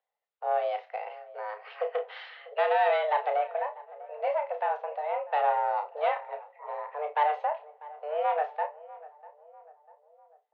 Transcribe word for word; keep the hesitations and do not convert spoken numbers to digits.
Uy, es que, nada. Yo no me vi la película. Dicen que está bastante bien, pero yo, a mi parecer, no lo está.